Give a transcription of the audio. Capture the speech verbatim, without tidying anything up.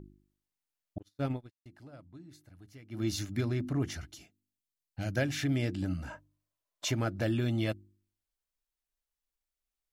У самого стекла быстро, вытягиваясь в белые прочерки, а дальше медленно. Чем отдаленнее